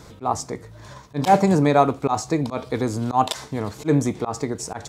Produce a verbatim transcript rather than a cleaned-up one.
plastic. The entire thing is made out of plastic, but it is not, you know, flimsy plastic. It's actually